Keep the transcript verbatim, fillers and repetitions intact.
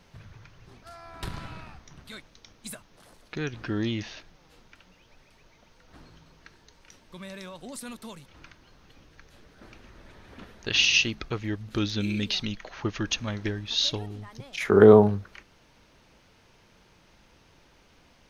Good grief. The shape of your bosom makes me quiver to my very soul. True.